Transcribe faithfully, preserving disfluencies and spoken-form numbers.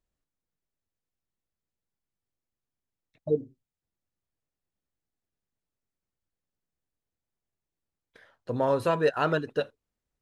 حلو. طب ما هو صاحبي عمل الت...